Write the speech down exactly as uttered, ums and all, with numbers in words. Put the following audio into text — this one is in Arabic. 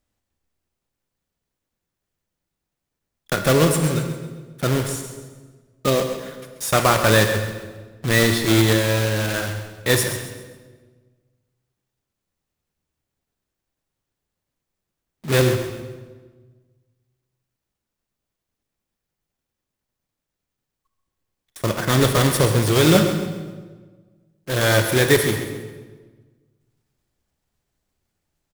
فانوس. فانوس. اه. سبعة تلاتة. ماشي. آه، اسأل. يلا. طب احنا عندنا فرنسا وفنزويلا. آه، فيلادلفيا.